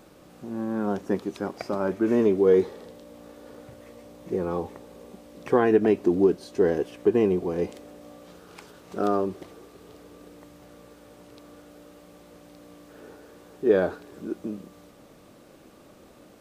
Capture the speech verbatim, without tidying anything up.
Well, I think it's outside, but anyway, you know, trying to make the wood stretch. But anyway, um, yeah,